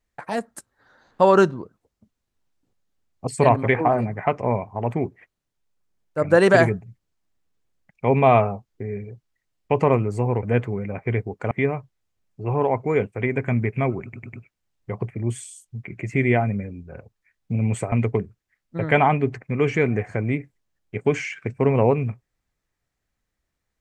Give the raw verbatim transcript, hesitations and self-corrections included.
نجاحات هو ريد بول. اسرع يعني في المفروض حقق يعني. نجاحات اه على طول. طب ده يعني ليه كتير بقى؟ جدا. هما في الفتره اللي ظهروا ذاته والى اخره والكلام فيها، ظهروا اقوياء. الفريق ده كان بيتمول، بياخد فلوس ك- كتير يعني من ال- من المساعدة ده كله. امم. فكان عنده التكنولوجيا اللي يخليه يخش في الفورمولا واحد